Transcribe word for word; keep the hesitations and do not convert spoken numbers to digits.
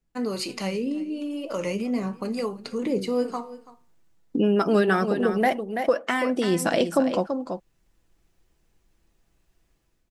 Rồi chị thấy ở đấy thế nào? Có nhiều thứ để chơi không? Ừ, mọi người nói cũng đúng đấy. Hội An thì sẽ không có